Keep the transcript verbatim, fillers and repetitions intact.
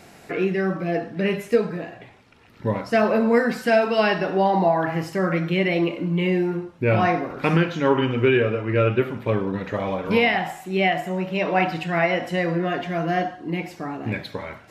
either, but but it's still good. Right. So, and we're so glad that Walmart has started getting new yeah. flavors. I mentioned earlier in the video that we got a different flavor we're going to try later yes, on. Yes, yes, and we can't wait to try it too. We might try that next Friday. Next Friday.